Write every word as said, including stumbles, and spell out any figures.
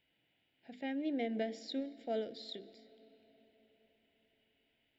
Her family members soon followed suit.